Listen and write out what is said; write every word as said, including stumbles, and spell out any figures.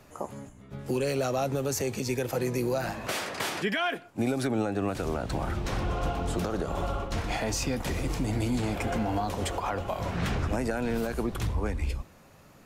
पूरे इलाहाबाद में बस एक ही जिगर फरीदी हुआ है। जिगर! नीलम से मिलना जुलना चल रहा है तुम्हारा, सुधर जाओ। हैसियत इतनी नहीं है कि तुम मामा को उखाड़ पाओ। हमारी जान लेने लायक कभी तुम हुए नहीं हो।